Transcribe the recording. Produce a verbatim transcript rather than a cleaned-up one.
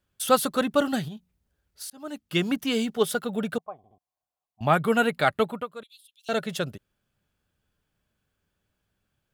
ବିଶ୍ୱାସ କରିପାରୁ ନାହିଁ, ସେମାନେ କେମିତି ଏହି ପୋଷାକଗୁଡ଼ିକ ପାଇଁ ମାଗଣାରେ କାଟକୁଟ କରିବା ସୁବିଧା ରଖିଛନ୍ତି!